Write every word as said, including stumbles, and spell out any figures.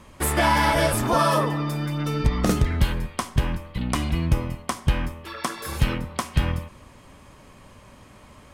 Status quo.